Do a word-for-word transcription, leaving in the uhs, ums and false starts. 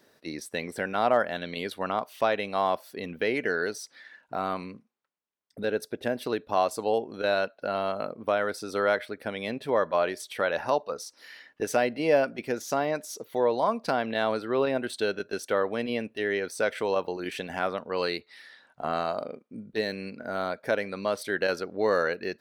these things. They're not our enemies. We're not fighting off invaders. Um, that it's potentially possible that uh, viruses are actually coming into our bodies to try to help us. This idea, because science for a long time now has really understood that this Darwinian theory of sexual evolution hasn't really uh, been uh, cutting the mustard, as it were. It, it